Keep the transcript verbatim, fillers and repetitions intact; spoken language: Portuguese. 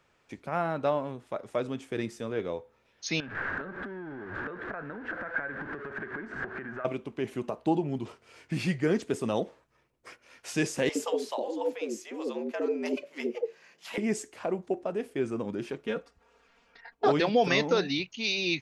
Fica, ah, dá uma, faz uma diferencinha legal. Sim. Tanto, tanto pra não te atacarem com tanta frequência, porque eles abrem o teu perfil, tá todo mundo gigante, pensa, não. Esses aí são só os ofensivos, eu não quero nem ver. Que esse cara upou pra defesa, não, deixa quieto. Não, tem um então... momento ali que